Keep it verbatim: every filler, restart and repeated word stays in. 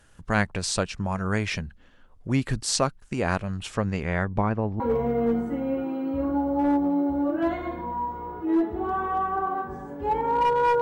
practice such moderation, we could suck the atoms from the air by the